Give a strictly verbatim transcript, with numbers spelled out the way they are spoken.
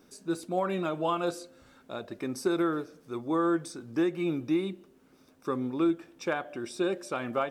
This morning I want us uh, to consider the words digging deep from Luke chapter six. I invite